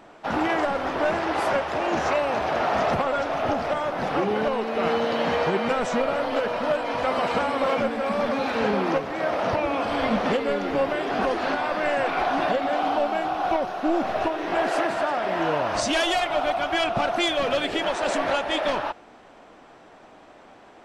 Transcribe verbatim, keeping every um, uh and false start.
Llega Rubén, se puso para empujar la pelota. El Nacional descuenta pasada del segundo tiempo. En el momento clave, en el momento justo y necesario. Si hay algo que cambió el partido, lo dijimos hace un ratito.